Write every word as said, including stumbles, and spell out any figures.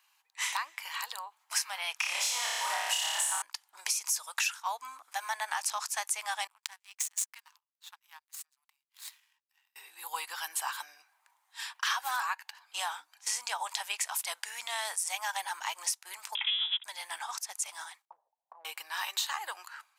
Danke, hallo. Muss man in der Kirche oder ein bisschen zurückschrauben, wenn man dann als Hochzeitssängerin unterwegs ist? Genau, schon eher ein bisschen so die, die ruhigeren Sachen. Aber, gefragt. Ja, Sie sind ja unterwegs auf der Bühne, Sängerin, haben eigenes Bühnenprogramm. Was ist man denn dann Hochzeitssängerin? Eigene Entscheidung.